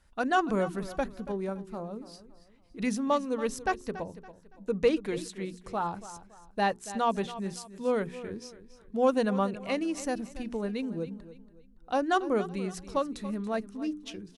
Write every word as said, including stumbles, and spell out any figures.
A number of respectable young fellows. It is among the respectable, the Baker Street class, that snobbishness flourishes, more than among any set of people in England. A number of these clung to him like leeches,